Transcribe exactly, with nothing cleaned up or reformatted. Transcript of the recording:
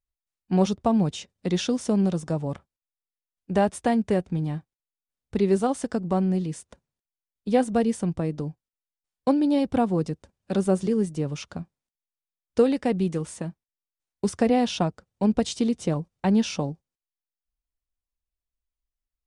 Может помочь, решился он на разговор. Да отстань ты от меня. Привязался как банный лист. Я с Борисом пойду. Он меня и проводит, разозлилась девушка. Толик обиделся. Ускоряя шаг, он почти летел, а не шел.